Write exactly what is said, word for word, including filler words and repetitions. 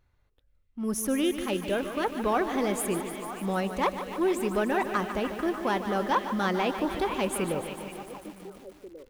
মুছুৰীৰ খাদ্যৰ সোৱাদ বৰ ভাল আছিল। মই তাত মোৰ জীৱনৰ আটাইতকৈ সোৱাদ লগা মালাই কোফটা খাইছিলোঁ।